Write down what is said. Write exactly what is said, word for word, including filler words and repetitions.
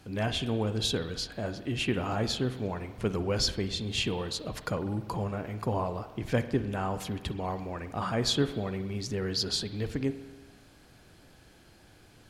The National Weather Service has issued a high surf warning for the west-facing shores of Kau, Kona, and Kohala, effective now through tomorrow morning. A high surf warning means there is a significant